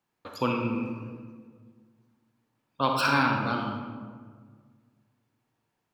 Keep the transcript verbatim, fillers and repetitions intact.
กับคนรอบข้างบ้าง